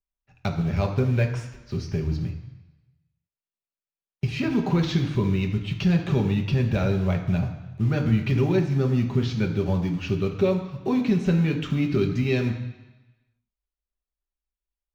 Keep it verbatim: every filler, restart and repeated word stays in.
I'm going to help them next, so stay with me. If you have a question for me, but you can't call me, you can't dial in right now, remember you can always email me a question at the rendezvous show dot com, or you can send me a tweet or a D M